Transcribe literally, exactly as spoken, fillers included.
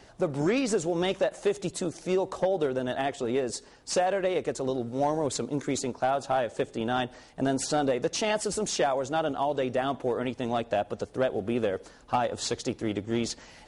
The breezes will make that fifty-two feel colder than it actually is. Saturday, it gets a little warmer with some increasing clouds, high of fifty-nine. And then Sunday, the chance of some showers, not an all-day downpour or anything like that, but the threat will be there, high of sixty-three degrees.